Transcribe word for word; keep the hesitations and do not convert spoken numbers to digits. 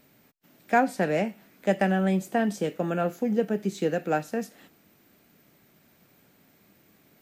Cal saber que tant en la instància com en el full de petició de places